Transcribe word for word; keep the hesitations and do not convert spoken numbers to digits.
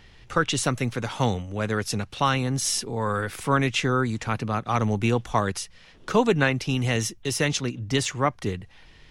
purchase something for the home, whether it's an appliance or furniture. You talked about automobile parts. COVID nineteen has essentially disrupted